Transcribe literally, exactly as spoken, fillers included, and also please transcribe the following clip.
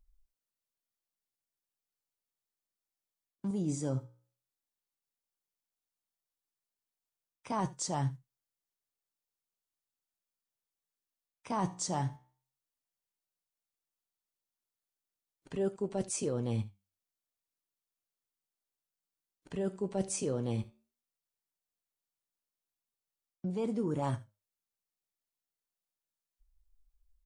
Viso. Caccia. Caccia. Preoccupazione. Preoccupazione. Verdura.